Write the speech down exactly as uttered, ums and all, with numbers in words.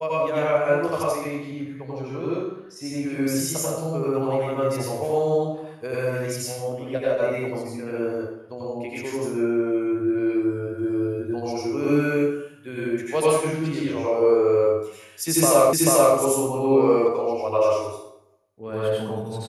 Oh, il y a un autre aspect qui est plus dangereux, c'est que si ça tombe dans les mains des enfants, heu, ils sont mis à aller dans une, heu, dans quelque chose de de de dangereux, de tu vois ce que je veux dire? Genre, heu, c'est ça c'est ça grosso modo, heu, comment je vois la chose. Ouais, je comprends.